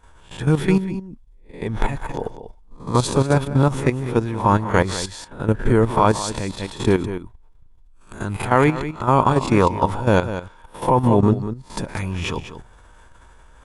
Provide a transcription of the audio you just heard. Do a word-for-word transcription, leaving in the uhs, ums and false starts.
to have been impeccable, must have left nothing for the divine grace and a purified state to do, and carry our ideal of her from woman to angel.